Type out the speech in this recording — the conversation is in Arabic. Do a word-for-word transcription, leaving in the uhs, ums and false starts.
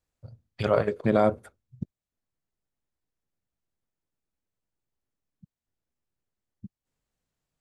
ايه رأيك نلعب؟